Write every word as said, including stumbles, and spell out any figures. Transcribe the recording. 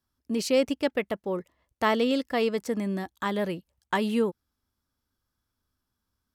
നിഷേധിക്കപ്പെട്ടപ്പോൾ തലയിൽ കൈവച്ചു നിന്ന് അലറി അയ്യൊ